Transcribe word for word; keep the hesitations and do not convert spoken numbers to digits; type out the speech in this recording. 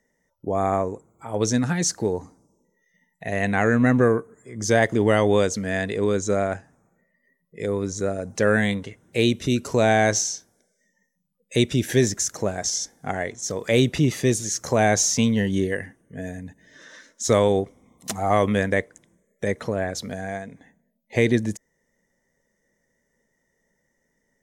while I was in high school. And I remember exactly where I was, man. It was uh, it was uh, during A P class, A P physics class. All right, so A P physics class senior year, man. So, oh man, that that class, man, hated the.